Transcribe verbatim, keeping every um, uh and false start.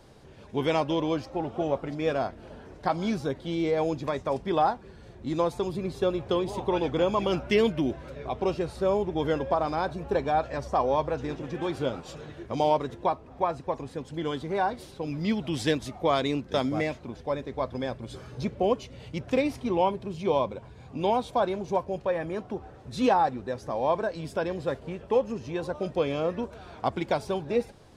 O governador hoje colocou a primeira camisa, que é onde vai estar o pilar, e nós estamos iniciando então esse cronograma, mantendo a projeção do governo do Paraná de entregar essa obra dentro de dois anos. É uma obra de quatro, quase quatrocentos milhões de reais, são mil duzentos e quarenta metros, quarenta e quatro metros de ponte e três quilômetros de obra. Nós faremos o acompanhamento diário desta obra e estaremos aqui todos os dias acompanhando a aplicação desse